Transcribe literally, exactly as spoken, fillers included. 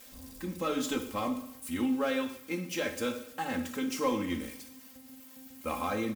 composed of pump, fuel rail, injector and control unit. The high